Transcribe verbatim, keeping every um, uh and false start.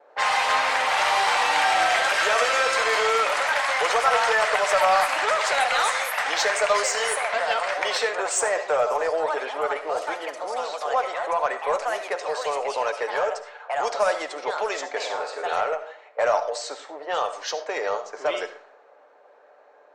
Bienvenue à tous les deux. Bonjour Marie-Claire, comment ça va? Bonjour, ça va bien. Michel, ça va aussi? Michel de Sète, dans l'Hérault, qui avait joué avec nous en deux mille douze, trois victoires à l'époque, mille quatre cents euros dans la cagnotte. Vous travaillez toujours pour l'éducation nationale. Et alors, on se souvient, vous chantez, hein, c'est ça? Oui. Vous êtes...